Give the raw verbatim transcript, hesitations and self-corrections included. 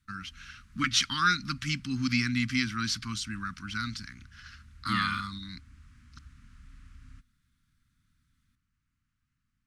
which aren't the people who the N D P is really supposed to be representing. Yeah. Um,